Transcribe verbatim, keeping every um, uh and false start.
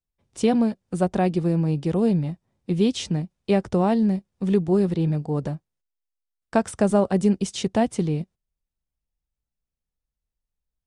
Темы, затрагиваемые героями, вечны и актуальны в любое время года. Как сказал один из читателей,